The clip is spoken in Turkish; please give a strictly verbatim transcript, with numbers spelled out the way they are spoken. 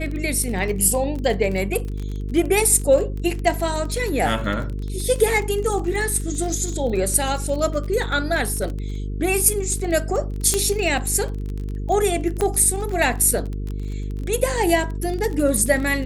Bilirsin hani biz onu da denedik. Bir bez koy, ilk defa alacaksın ya. Aha. Kişi geldiğinde o biraz huzursuz oluyor. Sağa sola bakıyor, anlarsın. Bezin üstüne koy, çişini yapsın. Oraya bir kokusunu bıraksın. Bir daha yaptığında gözlemen